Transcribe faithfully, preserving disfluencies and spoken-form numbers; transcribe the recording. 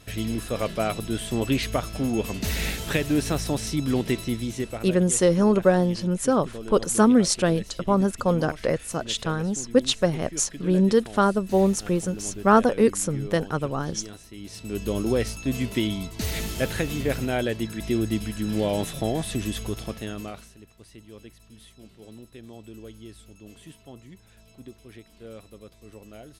Il nous fera part de son riche parcours. Près de cinq cents cibles ont été visées par. Even Sir Hildebrand himself put some restraint upon his conduct at such times, which perhaps rendered Father Vaughan's presence rather irksome than otherwise. Dans l'ouest du pays. La trêve hivernale a débuté au début du mois en France. Jusqu'au trente et un mars, les procédures d'expulsion pour non-paiement de loyer sont donc suspendues. Coup de projecteur dans votre journal